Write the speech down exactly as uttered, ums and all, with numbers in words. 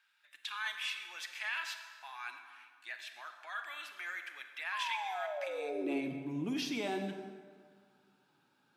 At the time she was cast on Get Smart, Barbara was married to a dashing European named Lucien